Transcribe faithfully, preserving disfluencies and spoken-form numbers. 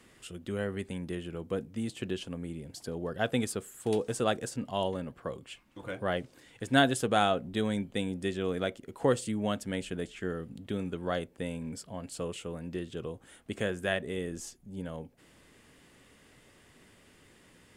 So do everything digital, but these traditional mediums still work. I think it's a full, it's a, like, it's an all-in approach. Okay. Right? It's not just about doing things digitally. Like, of course, you want to make sure that you're doing the right things on social and digital, because that is, you know,